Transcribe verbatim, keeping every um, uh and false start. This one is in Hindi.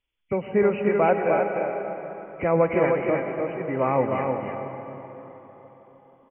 तो फिर उसके बाद क्या हुआ कि विवाह हुआ।